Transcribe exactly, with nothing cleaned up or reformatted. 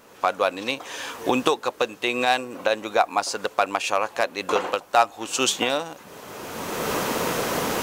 paduan ini untuk kepentingan dan juga masa depan masyarakat di Don Pertang, khususnya